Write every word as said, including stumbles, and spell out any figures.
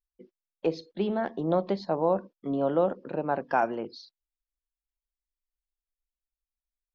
És prima i no té sabor ni olor remarcables.